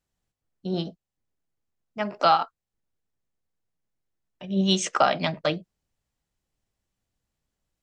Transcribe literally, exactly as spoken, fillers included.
いい。なんか、あれですかなんか、